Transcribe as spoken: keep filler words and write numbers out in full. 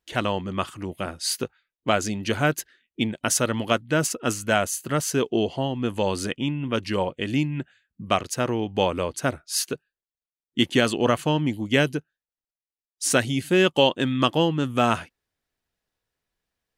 کلام مخلوق است و از این جهت این اثر مقدس از دسترس اوهام واضعین و جاهلین برتر و بالاتر است. یکی از عرفا میگوید صحیفه قائم مقام وحی